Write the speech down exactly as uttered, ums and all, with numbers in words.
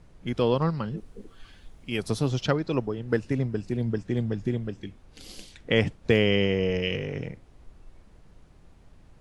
y todo normal. Y entonces esos chavitos los voy a invertir, invertir, invertir, invertir, invertir. Este...